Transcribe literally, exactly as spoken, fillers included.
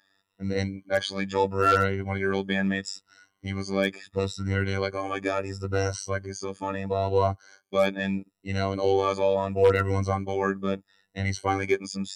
And then actually Joel Barrera, one of your old bandmates, he was like, posted the other day, like, oh my God, he's the best. Like, he's so funny, blah, blah. But, and, you know, and Ola's all on board. Everyone's on board. But, and he's finally getting some